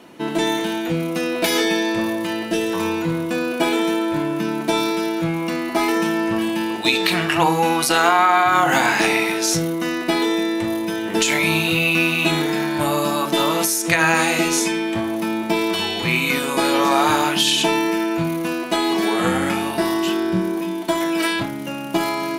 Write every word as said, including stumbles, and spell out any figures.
We can close our eyes, dream of the skies. We will watch the world